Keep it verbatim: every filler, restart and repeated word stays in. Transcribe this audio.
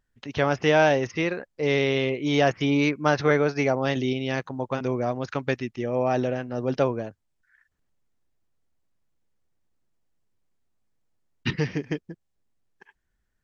¿Y qué más te iba a decir? Eh, y así más juegos, digamos, en línea, como cuando jugábamos competitivo Valorant, ¿no has vuelto a jugar?